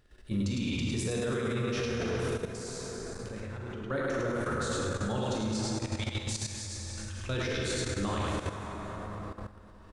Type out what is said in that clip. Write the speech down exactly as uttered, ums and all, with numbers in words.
Indeed, it is their very nature of things. They have a direct reference to the commodities, conveniences, and pleasures of life.